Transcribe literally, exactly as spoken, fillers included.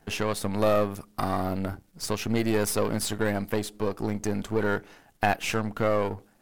Show us some love on social media, so Instagram, Facebook, LinkedIn, Twitter, at SHRMCO,